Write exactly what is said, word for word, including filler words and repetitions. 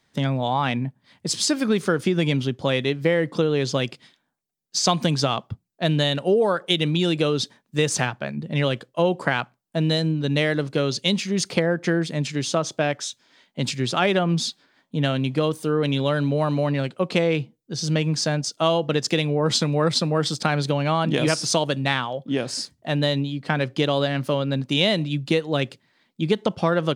thing along the line. It's specifically for a few of the games we played. It very clearly is like something's up, and then or it immediately goes, this happened, and you're like, oh crap. And then the narrative goes, introduce characters, introduce suspects, introduce items, you know, and you go through and you learn more and more, and you're like, okay, this is making sense. Oh, but it's getting worse and worse and worse as time is going on. Yes. You have to solve it now. Yes. And then you kind of get all that info. And then at the end, you get like, you get the part of a